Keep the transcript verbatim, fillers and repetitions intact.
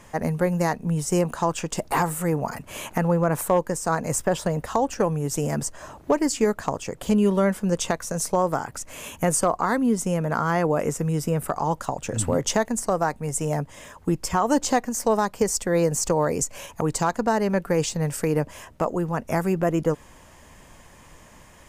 and bring that museum culture to everyone. And we want to focus on, especially in cultural museums, what is your culture? Can you learn from the Czechs and Slovaks? And so our museum in Iowa is a museum for all cultures. Mm-hmm. We're a Czech and Slovak museum. We tell the Czech and Slovak history and stories, and we talk about immigration and freedom, but we want everybody to